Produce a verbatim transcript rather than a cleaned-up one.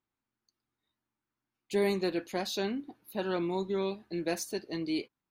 During the Depression, Federal-Mogul invested in the